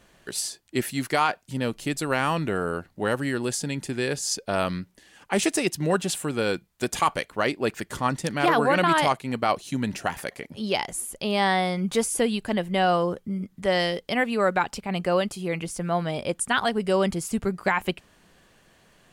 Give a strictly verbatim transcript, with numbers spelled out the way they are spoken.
If you've got, you know, kids around or wherever you're listening to this, um, I should say it's more just for the, the topic, right? Like the content matter. Yeah, we're, we're going to be talking about human trafficking. Yes. And just so you kind of know, the interview we're about to kind of go into here in just a moment, it's not like we go into super graphic